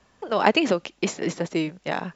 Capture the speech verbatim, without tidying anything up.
no I think it's okay it's it's the same ya